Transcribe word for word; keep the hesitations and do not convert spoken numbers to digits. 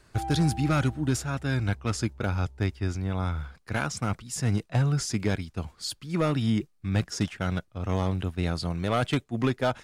Vteřin zbývá do půl desáté, na Klasik Praha teď zněla krásná píseň El Cigarito. Zpíval jí Mexičan Rolando Villazón. Miláček publika